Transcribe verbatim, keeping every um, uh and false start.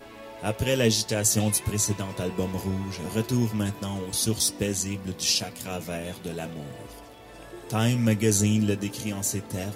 Après l'agitation du précédent album rouge, retour maintenant aux sources paisibles du chakra vert de l'amour. Time Magazine le décrit en ces termes.